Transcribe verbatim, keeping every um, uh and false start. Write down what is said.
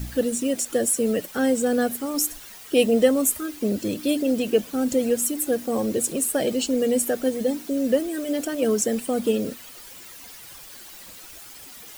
kritisiert, dass sie mit eiserner Faust gegen Demonstranten, die gegen die geplante Justizreform des israelischen Ministerpräsidenten Benjamin Netanyahu sind, vorgehen.